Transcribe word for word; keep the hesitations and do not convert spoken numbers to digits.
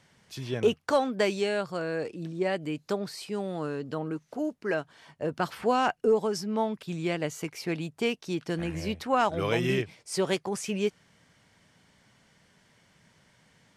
Et quand d'ailleurs euh, il y a des tensions euh, dans le couple, euh, parfois, heureusement qu'il y a la sexualité qui est un exutoire. On dit se réconcilier.